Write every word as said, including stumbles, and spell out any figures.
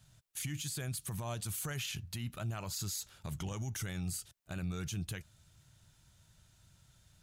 FutureSense provides a fresh, deep analysis of global trends and emergent tech.